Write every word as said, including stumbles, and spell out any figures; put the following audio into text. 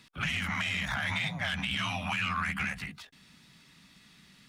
Leave me hanging and you will regret it.